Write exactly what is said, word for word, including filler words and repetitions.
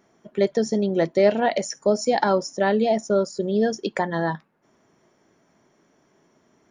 Completos en Inglaterra, Escocia, Australia, Estados Unidos y Canadá.